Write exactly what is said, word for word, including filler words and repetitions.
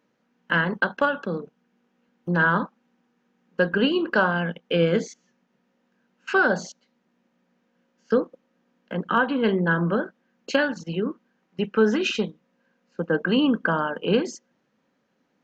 and a purple. Now the green car is first. So an ordinal number tells you the position. So the green car is